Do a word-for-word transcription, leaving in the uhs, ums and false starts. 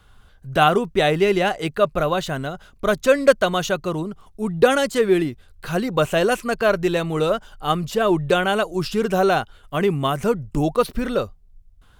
दारू प्यायलेल्या एका प्रवाशानं प्रचंड तमाशा करून उड्डाणाच्या वेळी खाली बसायलाच नकार दिल्यामुळं आमच्या उड्डाणाला उशीर झाला आणि माझं डोकंच फिरलं.